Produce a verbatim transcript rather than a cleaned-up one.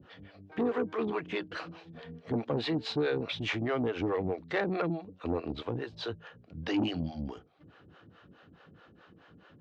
Первой прозвучит композиция, сочиненная Жеромом Кенном. Она называется «Дым».